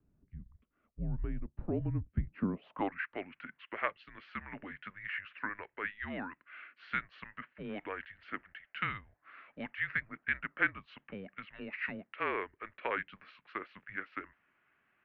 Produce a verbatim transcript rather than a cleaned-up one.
will remain a prominent feature of Scottish politics, perhaps in a similar way to the issues thrown up by Europe since and before nineteen seventy-two? Or do you think that independent support is more short-term and tied to the success of the S M?